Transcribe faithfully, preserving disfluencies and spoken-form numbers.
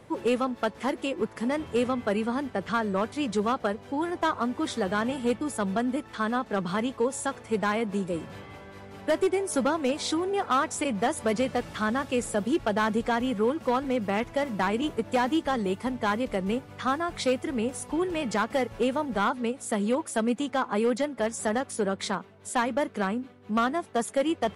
एवं पत्थर के उत्खनन एवं परिवहन तथा लॉटरी जुआ पर पूर्णतः अंकुश लगाने हेतु संबंधित थाना प्रभारी को सख्त हिदायत दी गई। प्रतिदिन सुबह में शून्य आठ से दस बजे तक थाना के सभी पदाधिकारी रोल कॉल में बैठकर डायरी इत्यादि का लेखन कार्य करने, थाना क्षेत्र में स्कूल में जाकर एवं गांव में सहयोग समिति का आयोजन कर सड़क सुरक्षा, साइबर क्राइम, मानव तस्करी तथा